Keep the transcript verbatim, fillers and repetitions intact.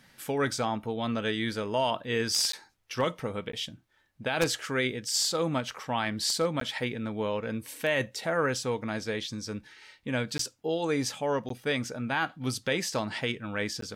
For example, one that I use a lot is drug prohibition. That has created so much crime, so much hate in the world, and fed terrorist organizations and, you know, just all these horrible things. And that was based on hate and racism.